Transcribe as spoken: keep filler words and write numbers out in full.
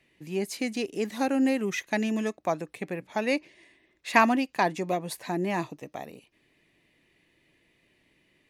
দিয়েছে যে এ ধরনের উস্কানিমূলক পদক্ষেপের ফলে সামরিক কার্যব্যবস্থা নেওয়া হতে পারে।